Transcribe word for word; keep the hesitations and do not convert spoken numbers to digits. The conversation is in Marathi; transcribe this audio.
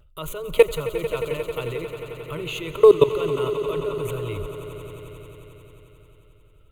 असंख्य छापे टाकण्यात आले आणि शेकडो लोकांना अटक झाली.